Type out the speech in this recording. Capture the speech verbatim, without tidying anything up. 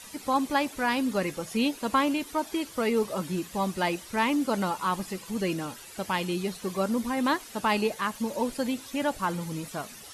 पम्पलाई prime गरेपछि तपाईले प्रत्येक प्रयोग अघि पम्पलाई प्राइम गर्न आवश्यक हुँदैन। तपाईले यस्तो गर्नु भएमा तपाईले आफ्नो औषधि खेर फाल्नु हुनेछ।